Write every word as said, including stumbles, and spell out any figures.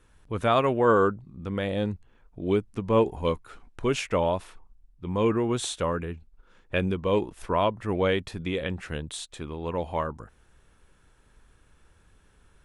Without a word, the man with the boat hook pushed off, the motor was started, and the boat throbbed her way to the entrance to the little harbor.